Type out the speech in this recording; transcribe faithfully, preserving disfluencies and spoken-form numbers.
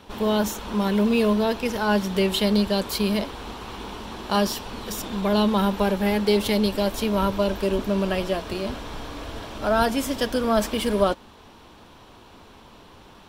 आपको मालूम ही होगा कि आज देवशयनी एकादशी है। आज बड़ा महापर्व है, देवशयनी एकादशी महापर्व के रूप में मनाई जाती है और आज ही से चतुर्मास की शुरुआत